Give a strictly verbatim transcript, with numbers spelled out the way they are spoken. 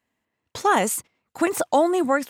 Plus, Quince only works